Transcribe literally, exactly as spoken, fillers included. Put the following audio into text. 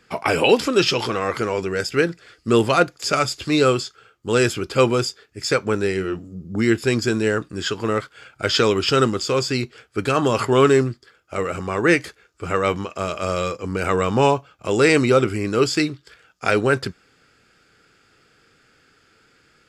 I hold from the Shulchan Aruch and all the rest of it. Milvad tzas tmios malayas v'tovas, except when there are weird things in there in the Shulchan Aruch. Ashel Rishonim Matzosi v'gam lachronim hamarik v'harav meharama aleim yadav hinosi. I went to